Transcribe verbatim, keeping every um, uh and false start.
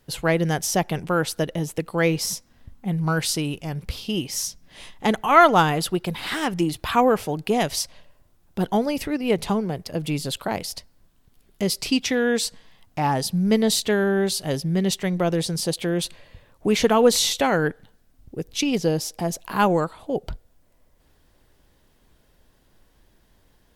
It's right in that second verse that is the grace and mercy and peace. In our lives, we can have these powerful gifts, but only through the atonement of Jesus Christ. As teachers, as ministers, as ministering brothers and sisters, we should always start with Jesus as our hope.